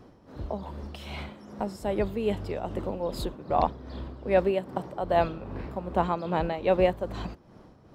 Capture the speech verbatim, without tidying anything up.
Och alltså så här, jag vet ju att det kommer gå superbra. Och jag vet att Adem kommer ta hand om henne. Jag vet att han